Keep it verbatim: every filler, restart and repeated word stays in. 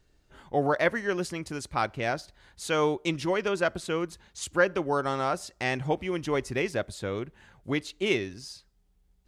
or wherever you're listening to this podcast. So enjoy those episodes, spread the word on us, and hope you enjoy today's episode, which is